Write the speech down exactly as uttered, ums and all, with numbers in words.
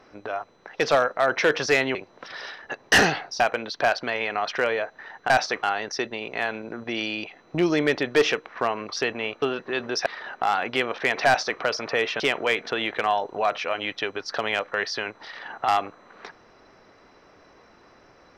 And, uh, it's our, our church's annual. This happened this past May in Australia, uh, in Sydney, and the newly minted bishop from Sydney this uh, gave a fantastic presentation. Can't wait till you can all watch on YouTube. It's coming out very soon. Um,